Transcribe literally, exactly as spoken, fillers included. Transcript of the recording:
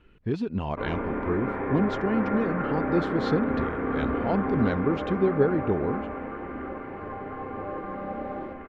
Is it not ample proof when strange men haunt this vicinity and haunt the members to their very doors?